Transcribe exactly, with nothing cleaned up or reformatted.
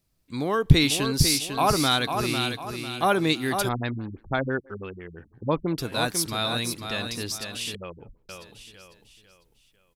More patience, More patience automatically, automatically automate your autom- time and retire earlier. Welcome to Welcome That to Smiling, that Smiling Dentist, Dentist Show. Show.